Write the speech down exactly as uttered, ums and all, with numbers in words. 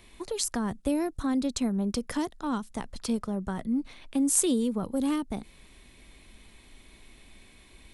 Walter Scott thereupon determined to cut off that particular button and see what would happen.